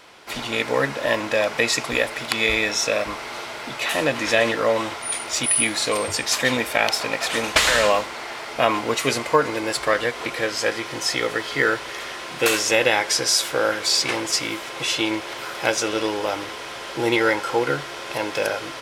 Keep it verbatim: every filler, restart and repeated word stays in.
F P G A board, and uh, basically F P G A is um, you kind of design your own C P U, so it's extremely fast and extremely parallel, um, which was important in this project because, as you can see over here, the Z-axis for our C N C machine has a little um, linear encoder, and um,